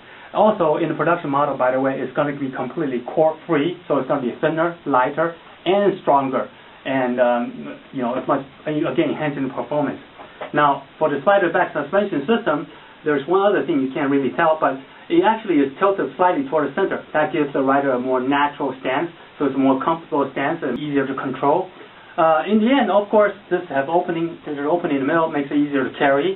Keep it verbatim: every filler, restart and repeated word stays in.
Also, in the production model, by the way, it's going to be completely core-free, so it's going to be thinner, lighter, and stronger, and um, you know, it's much, again, enhancing performance. Now, for the spider-back suspension system, there's one other thing you can't really tell, but it actually is tilted slightly toward the center. That gives the rider a more natural stance, so it's a more comfortable stance and easier to control. Uh, in the end, of course, this has opening, there's an opening in the middle, makes it easier to carry.